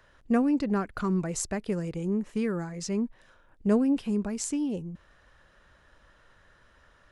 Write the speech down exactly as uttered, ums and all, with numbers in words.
Knowing did not come by speculating, theorizing. Knowing came by seeing.